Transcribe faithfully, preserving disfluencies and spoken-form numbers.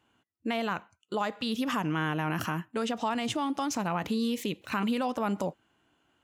ในหลักร้อยปีที่ผ่านมาแล้วนะคะโดยเฉพาะในช่วงต้นศตวรรษที่ยี่สิบครั้งที่โลกตะวันตก